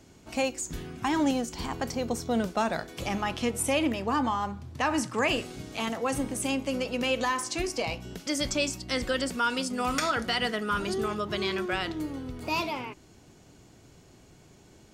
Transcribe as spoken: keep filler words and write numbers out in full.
Cakes, I only used half a tablespoon of butter. And my kids say to me, wow, Mom, that was great. And it wasn't the same thing that you made last Tuesday. Does it taste as good as Mommy's normal or better than Mommy's normal banana bread? Better.